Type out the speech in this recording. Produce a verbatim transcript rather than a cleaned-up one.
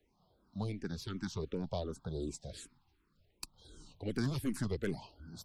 muy interesante, sobre todo para los periodistas. Como te digo, hace un frío que pela.